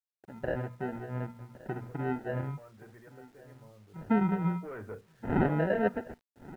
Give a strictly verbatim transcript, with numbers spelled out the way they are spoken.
Deveria estar se animando. Coisa.